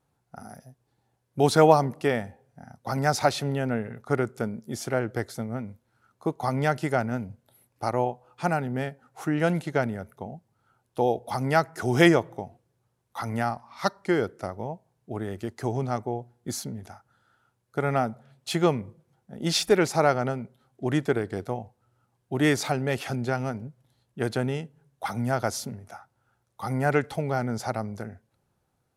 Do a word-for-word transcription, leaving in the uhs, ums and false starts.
모세와 함께 광야 사십 년을 걸었던 이스라엘 백성은 그 광야 기간은 바로 하나님의 훈련 기간이었고 또 광야 교회였고 광야 학교였다고 우리에게 교훈하고 있습니다. 그러나 지금 이 시대를 살아가는 우리들에게도 우리의 삶의 현장은 여전히 광야 같습니다. 광야를 통과하는 사람들,